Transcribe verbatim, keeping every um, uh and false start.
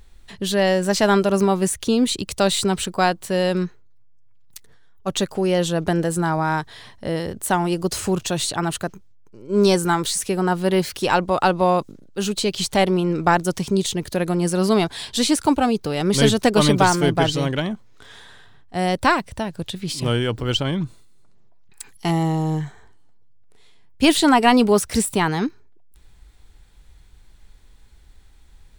że zasiadam do rozmowy z kimś i ktoś na przykład y, oczekuje, że będę znała y, całą jego twórczość, a na przykład nie znam wszystkiego na wyrywki, albo, albo rzuci jakiś termin bardzo techniczny, którego nie zrozumiem, że się skompromituję. Myślę, no że tego się bałam najbardziej. Pamiętasz swoje pierwsze nagranie? E, tak, tak, oczywiście. No i opowiesz o nim? E, pierwsze nagranie było z Krystianem.